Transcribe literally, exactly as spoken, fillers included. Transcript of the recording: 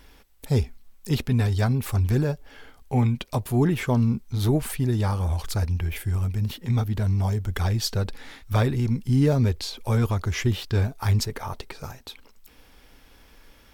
Hey, ich bin der Jan von Wille und obwohl ich schon so viele Jahre Hochzeiten durchführe, bin ich immer wieder neu begeistert, weil eben ihr mit eurer Geschichte einzigartig seid.